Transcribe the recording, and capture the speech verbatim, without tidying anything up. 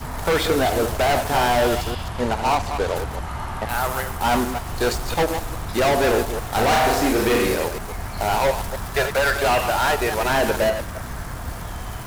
person that was baptized in the hospital. I'm just hope y'all did it. I'd like to see the video. I uh, hope you did a better job than I did when I had the baptism.